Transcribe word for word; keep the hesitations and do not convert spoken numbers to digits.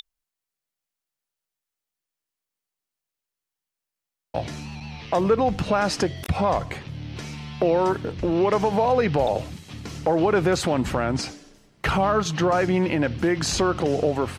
A little plastic puck. Or what of a volleyball? Or what of this one, friends? Cars driving in a big circle over